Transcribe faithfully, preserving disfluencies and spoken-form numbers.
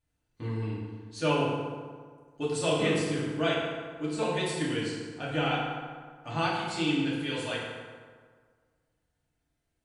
Mm-hmm. So what this all gets to, right, what this all gets to is I've got a hockey team that feels like